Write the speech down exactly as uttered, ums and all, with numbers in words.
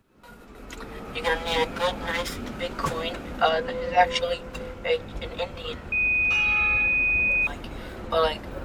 You're gonna need a good, nice, big coin. Uh, this is actually a, an Indian. Like, but like,